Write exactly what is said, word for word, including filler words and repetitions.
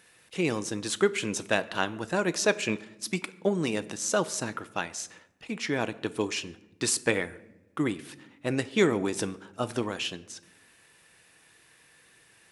Tales and descriptions of that time, without exception, speak only of the self-sacrifice, patriotic devotion, despair, grief, and the heroism of the Russians.